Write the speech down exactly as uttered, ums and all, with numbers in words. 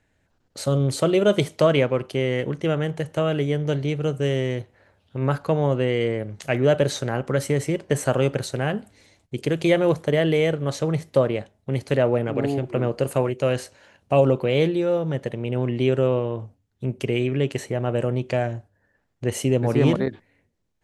Son, son libros de historia, porque últimamente estaba leyendo libros de más como de ayuda personal, por así decir, desarrollo personal. Y creo que ya me gustaría leer, no sé, una historia, una historia buena. Por ejemplo, mi Uh, autor favorito es Paulo Coelho. Me terminé un libro increíble que se llama Verónica decide Decide morir. morir.